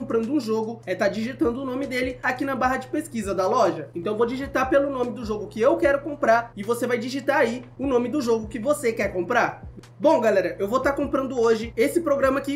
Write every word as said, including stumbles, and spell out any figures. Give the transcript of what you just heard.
comprando um jogo, é tá digitando o nome dele aqui na barra de pesquisa da loja. Então eu vou digitar pelo nome do jogo que eu quero comprar e você vai digitar aí o nome do jogo que você quer comprar. Bom, galera, eu vou estar comprando hoje esse programa aqui